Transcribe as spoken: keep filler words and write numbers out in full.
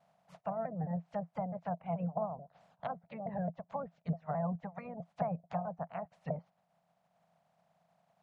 Foreign Minister Senator Penny Wong, asking her to push Israel to reinstate Gaza access.